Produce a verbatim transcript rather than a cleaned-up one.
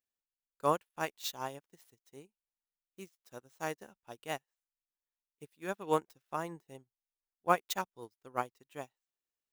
God fights shy of the city. He's t'other side up, I guess. If you ever want to find him, Whitechapel's the right address.